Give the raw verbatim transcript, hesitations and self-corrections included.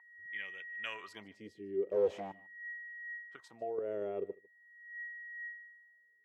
you know, that know it was going to be T C U, L S U, took some more air out of the